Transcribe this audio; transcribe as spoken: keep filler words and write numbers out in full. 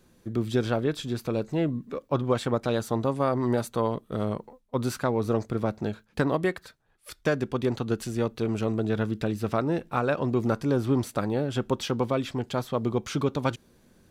Był w dzierżawie trzydziestoletniej, odbyła się batalia sądowa, miasto odzyskało z rąk prywatnych ten obiekt. Wtedy podjęto decyzję o tym, że on będzie rewitalizowany, ale on był w na tyle złym stanie, że potrzebowaliśmy czasu, aby go przygotować.